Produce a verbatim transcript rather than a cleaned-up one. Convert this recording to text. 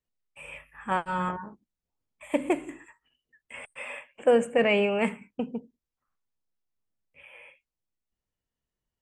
हाँ। सोच तो रही हूँ मैं।